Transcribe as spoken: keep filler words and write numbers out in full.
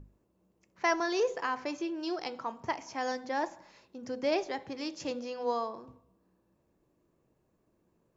families are facing new and complex challenges in today's rapidly changing world